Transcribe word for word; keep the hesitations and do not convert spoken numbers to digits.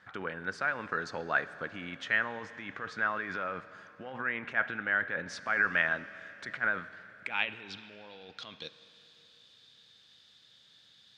away in an asylum for his whole life, but he channels the personalities of Wolverine, Captain America, and Spider-Man to kind of guide his moral compass.